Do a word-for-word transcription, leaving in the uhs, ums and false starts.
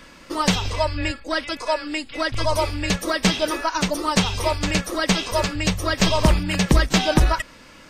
Con mi cuarto, con mi cuarto, con mi cuarto, yo nunca hago mueca. Con mi cuarto, con mi cuarto, con mi cuarto, yo nunca.